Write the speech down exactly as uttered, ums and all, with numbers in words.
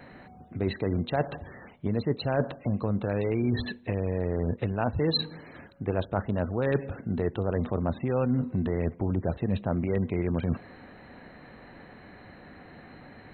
veis que hay un chat y en ese chat encontraréis eh, enlaces de las páginas web, de toda la información, de publicaciones también que iremos en